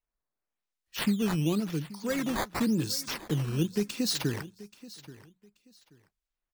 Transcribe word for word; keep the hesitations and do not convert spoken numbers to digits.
She was one of the greatest gymnasts in Olympic history.